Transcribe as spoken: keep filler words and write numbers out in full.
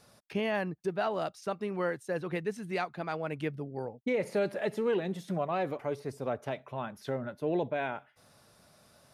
can develop something where it says, okay, this is the outcome I want to give the world? Yeah, so it's it's a really interesting one. I have a process that I take clients through, and it's all about